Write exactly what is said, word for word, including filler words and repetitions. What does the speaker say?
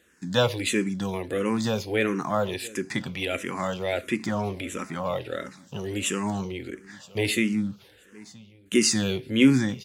definitely should be doing, bro. Don't just wait on the artist to pick a beat off your hard drive. Pick your own beats off your hard drive and release your own music. Make sure you get your music